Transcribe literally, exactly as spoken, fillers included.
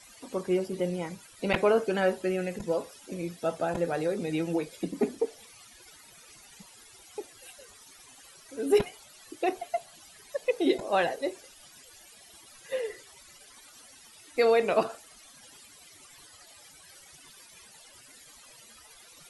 porque ellos sí tenían. Y me acuerdo que una vez pedí un Xbox y mi papá le valió y me dio un Wii. Sí. Y yo, órale. Qué bueno.